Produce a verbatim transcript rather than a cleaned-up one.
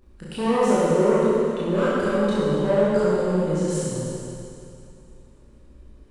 The cares of the world do not come to a whole company as a sum.